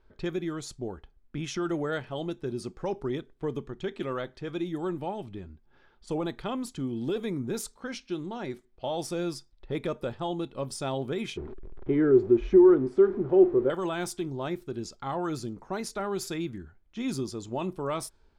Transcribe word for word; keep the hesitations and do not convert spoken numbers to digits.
activity or sport. Be sure to wear a helmet that is appropriate for the particular activity you're involved in. So when it comes to living this Christian life, Paul says, take up the helmet of salvation. Here is the sure and certain hope of everlasting life that is ours in Christ our Savior. Jesus has won for us